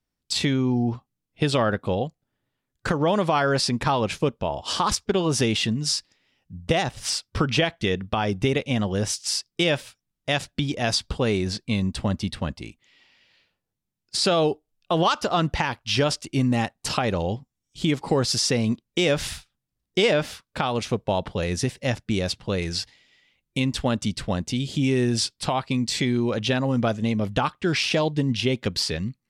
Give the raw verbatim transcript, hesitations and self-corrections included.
to his article, Coronavirus in College Football, Hospitalizations, Deaths Projected by Data Analysts if F B S Plays in twenty twenty. So a lot to unpack just in that title. He, of course, is saying if, if college football plays, if F B S plays in twenty twenty, he is talking to a gentleman by the name of Doctor Sheldon Jacobson,